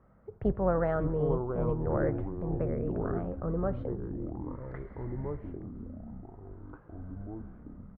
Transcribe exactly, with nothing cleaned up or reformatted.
people around people me around and ignored me and buried ignored my own emotions. My own emotions.